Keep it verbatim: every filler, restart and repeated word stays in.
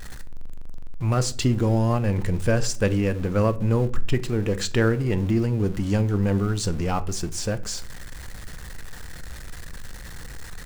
Must he go on and confess that he had developed no particular dexterity in dealing with the younger members of the opposite sex?